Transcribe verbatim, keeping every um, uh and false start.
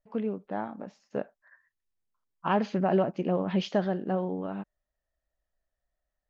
كلي وبتاع، بس عارفة بقى الوقت لو هيشتغل، لو